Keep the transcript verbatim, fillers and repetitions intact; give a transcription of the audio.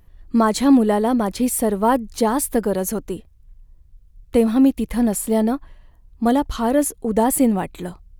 माझ्या मुलाला माझी सर्वात जास्त गरज होती, तेव्हा मी तिथं नसल्यानं मला फारच उदासीन वाटलं.